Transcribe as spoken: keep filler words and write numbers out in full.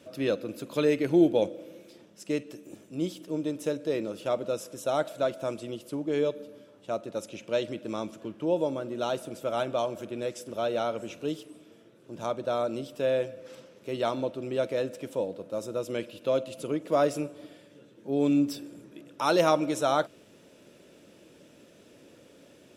wird. Und zu Kollege Huber, es geht nicht um den Zeltener. Ich habe das gesagt, vielleicht haben Sie nicht zugehört. Ich hatte das Gespräch mit dem Amt für Kultur, wo man die Leistungsvereinbarung für die nächsten drei Jahre bespricht, und habe da nicht äh, gejammert und mehr Geld gefordert. Also das möchte ich deutlich zurückweisen. Und alle haben gesagt,